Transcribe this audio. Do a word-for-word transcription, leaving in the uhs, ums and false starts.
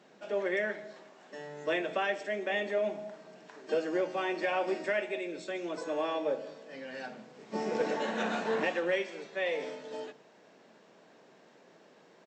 Over here, playing the five-string banjo, does a real fine job. We can try to get him to sing once in a while, but ain't gonna happen. Had to raise his pay.